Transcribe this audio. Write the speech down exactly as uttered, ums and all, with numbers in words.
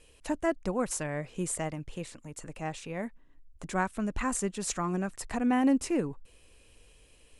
"Shut that door, sir," he said impatiently to the cashier. "The draft from the passage is strong enough to cut a man in two."